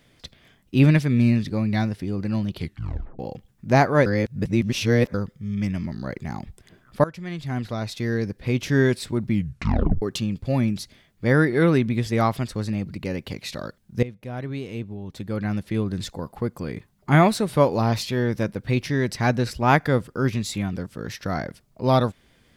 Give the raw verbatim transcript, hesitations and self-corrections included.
even if it means going down the field and only kicking the ball. That right there is the minimum right now. Far too many times last year, the Patriots would be fourteen points very early because the offense wasn't able to get a kickstart. They've got to be able to go down the field and score quickly. I also felt last year that the Patriots had this lack of urgency on their first drive. A lot of